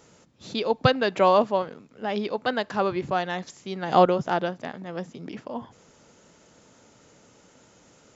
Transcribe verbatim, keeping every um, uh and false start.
he opened the drawer for like he opened the cupboard before and I've seen like all those others that I've never seen before